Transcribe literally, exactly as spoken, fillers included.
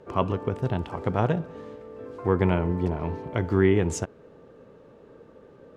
public with it and talk about it, we're gonna, you know, agree and say,